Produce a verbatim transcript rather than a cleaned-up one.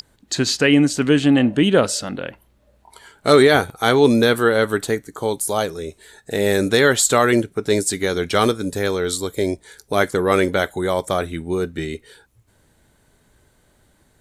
to stay in this division and beat us Sunday. Oh, yeah. I will never, ever take the Colts lightly. And they are starting to put things together. Jonathan Taylor is looking like the running back we all thought he would be.